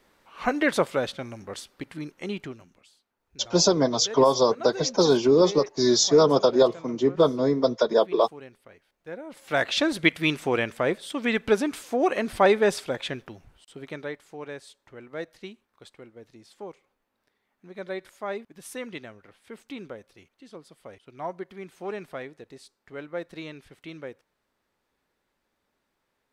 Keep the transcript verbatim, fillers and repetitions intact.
hundreds of rational numbers between any two numbers. Expressament exclosa d'aquestes ajudes l'adquisició de material fungible no inventariable. There are fractions between four and five, so we represent four and five as fraction two. So we can write four as twelve by three, because twelve by three is four. And we can write five with the same denominator, fifteen by three, which is also five. So now between four and five, that is twelve by three and fifteen by three.